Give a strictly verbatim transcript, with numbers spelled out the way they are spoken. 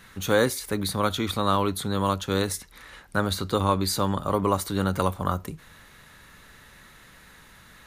čo jesť, tak by som radšej išla na ulicu, nemala čo jesť, namiesto toho, aby som robila studené telefonáty.